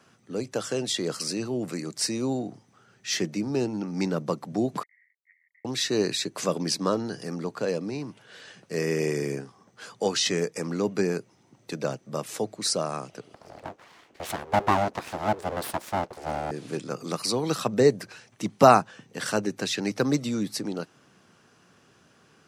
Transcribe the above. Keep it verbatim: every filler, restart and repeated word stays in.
לא ייתכן שיחזירו ויוציאו שדים מן הבקבוק, ש, שכבר מזמן הם לא קיימים, או שהם לא, ב, תדעת, בפוקוס ה... יש הרבה בעיות אחרות ונוספות. ולחזור לכבד טיפה אחד את השני, תמיד יהיו יוצאים מן ה...